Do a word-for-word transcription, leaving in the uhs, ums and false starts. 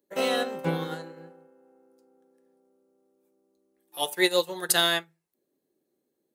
and one. All three of those one more time.